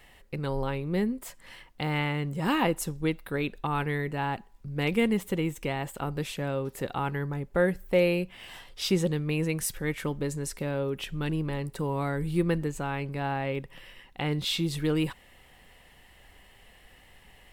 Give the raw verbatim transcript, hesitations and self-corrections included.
in alignment. And yeah, it's with great honor that Megan is today's guest on the show to honor my birthday. She's an amazing spiritual business coach, money mentor, human design guide, and she's really